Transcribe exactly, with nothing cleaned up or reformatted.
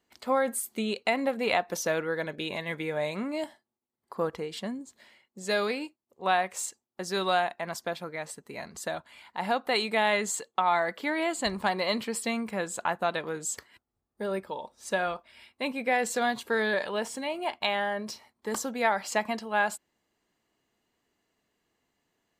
Towards the end of the episode, we're going to be interviewing, quotations, Zoe, Lex, Azula, and a special guest at the end. So I hope that you guys are curious and find it interesting, because I thought it was really cool. So thank you guys so much for listening, and this will be our second to last